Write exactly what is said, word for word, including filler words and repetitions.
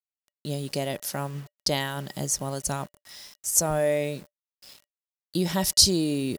you know, you get it from down as well as up. So you have to